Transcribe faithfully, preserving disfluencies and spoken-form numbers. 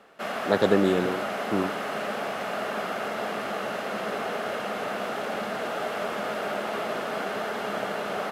Na academia, né? Hum.